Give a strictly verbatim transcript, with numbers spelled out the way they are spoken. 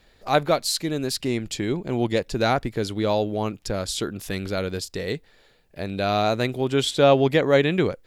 I've got skin in this game too, and we'll get to that because we all want uh, certain things out of this day. And uh, I think we'll just uh, we'll get right into it.